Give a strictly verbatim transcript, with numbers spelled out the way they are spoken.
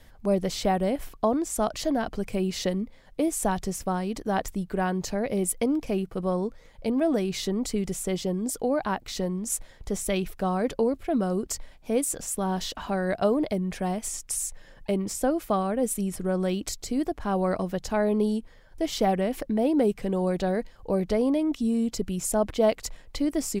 where the sheriff on such an application is satisfied that the grantor is incapable in relation to decisions or actions to safeguard or promote his slash her own interests, in so far as these relate to the power of attorney, the sheriff may make an order ordaining you to be subject to the